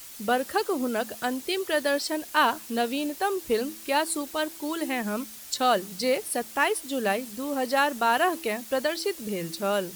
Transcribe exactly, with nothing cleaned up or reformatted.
बरखक हुनक अन्तिम प्रदर्शन आ नवीनतम फिल्म क्या सुपर कूल हैं हम छल जे सत्ताइस जुलाई दू हजार बारह केँ प्रदर्शित भेल छल।